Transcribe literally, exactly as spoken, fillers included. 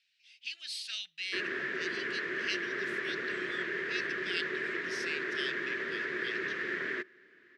He was so big that he could handle the front door and the back door at the same time, Big Mike, right?